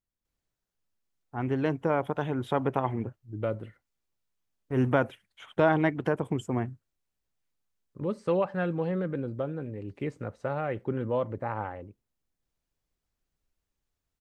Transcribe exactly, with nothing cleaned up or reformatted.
عند اللي انت فاتح الشاب بتاعهم ده. البدر. البدر شفتها هناك ب تلاتة آلاف وخمسمية. بص، هو احنا المهم بالنسبة لنا ان الكيس نفسها يكون الباور بتاعها عالي.